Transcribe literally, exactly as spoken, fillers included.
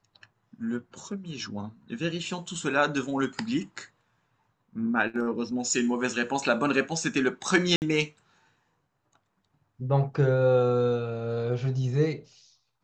Le premier juin. Vérifions tout cela devant le public. Malheureusement, c'est une mauvaise réponse. La bonne réponse, c'était le premier mai. Donc, euh, je disais,